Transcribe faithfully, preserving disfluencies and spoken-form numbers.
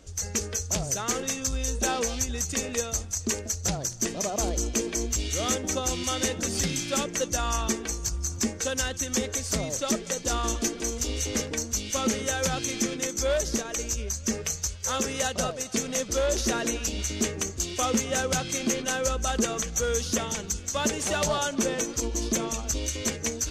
Sound of you is I will really tell you. Run, come and make a seat up the door. Tonight we make a seat up the door. For we are rock it universally, and we are dub it universally. For we are rocking in a rubber dub version. For this your one bed cushion.